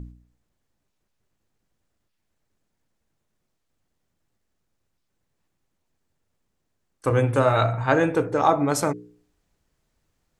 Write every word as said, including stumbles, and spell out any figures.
طب انت، هل انت بتلعب مثلا